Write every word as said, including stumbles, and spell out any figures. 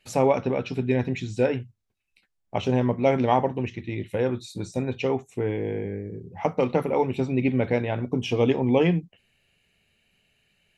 ساعة وقت بقى تشوف الدنيا هتمشي ازاي، عشان هي المبلغ اللي معاها برضه مش كتير، فهي بتس- بتستنى تشوف. آه، حتى قلتها في الاول مش لازم نجيب مكان، يعني ممكن تشغليه اونلاين